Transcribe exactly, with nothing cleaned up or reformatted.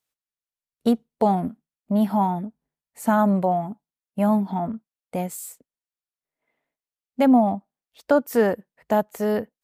いっぽん、にほん、さんぼん、よんほんです。でも、ひとつ、ふたつ、